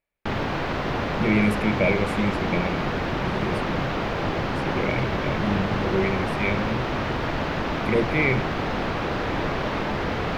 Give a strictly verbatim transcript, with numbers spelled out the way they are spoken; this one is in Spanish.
que viene escrita algo así en su canal. Se lleva lo que viene diciendo. Creo que